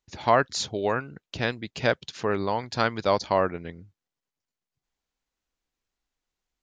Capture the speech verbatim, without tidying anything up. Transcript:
Hartshorn can be kept for a long time without hardening.